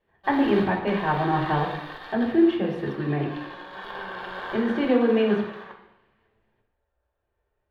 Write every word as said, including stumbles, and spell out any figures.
and the impact they have on our health and the food choices we make. In the studio with me was